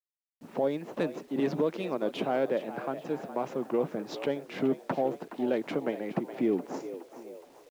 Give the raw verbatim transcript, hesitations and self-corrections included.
For instance, it is working on a trial that enhances muscle growth and strength through pulsed electromagnetic fields.